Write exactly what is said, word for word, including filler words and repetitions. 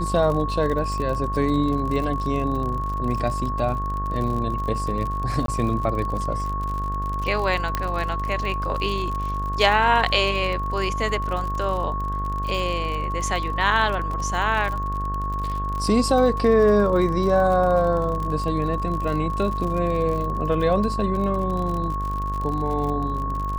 Isa, muchas gracias. Estoy bien aquí en, en mi casita, en el P C, haciendo un par de cosas. Qué bueno, qué bueno, qué rico. ¿Y ya eh, pudiste de pronto eh, desayunar o almorzar? Sí, sabes que hoy día desayuné tempranito. Tuve en realidad un desayuno como